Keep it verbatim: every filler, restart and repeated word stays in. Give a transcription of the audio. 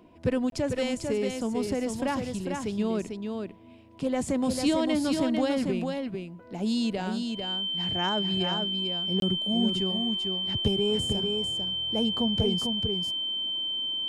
Pero muchas, Pero veces, muchas veces somos seres somos frágiles, frágiles Señor, Señor, que las emociones, que las emociones nos, envuelven, nos envuelven. La ira, la, ira, la, rabia, la rabia, el orgullo, el orgullo la, pereza, la pereza, la incomprensión.